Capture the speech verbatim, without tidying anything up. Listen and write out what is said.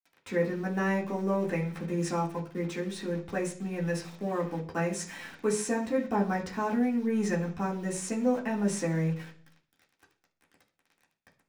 Driven maniacal loathing for these awful creatures who had placed me in this horrible place was centered by my tottering reason upon this single emissary